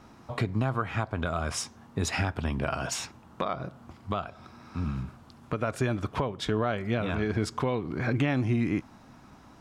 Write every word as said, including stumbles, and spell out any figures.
What could never happen to us is happening to us. But. But. Mm. But that's the end of the quotes. You're right. Yeah, yeah. His quote, again, he